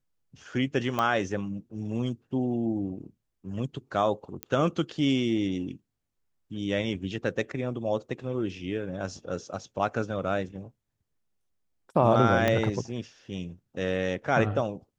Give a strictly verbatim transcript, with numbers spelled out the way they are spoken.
frita demais, é mu- muito, muito cálculo. Tanto que, que a Nvidia está até criando uma outra tecnologia, né? As, as, as placas neurais, né? Claro, velho. Daqui a Mas, pouco. enfim. É, cara, Ah, então,